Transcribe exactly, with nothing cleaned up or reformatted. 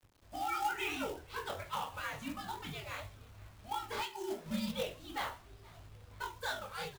กูรู้ดีอยู่ถ้าเกิดมันออกมาชีวิตมันต้องเป็นยังไงมึงจะให้กูมีเด็กที่แบบต้องเจอกับไอ้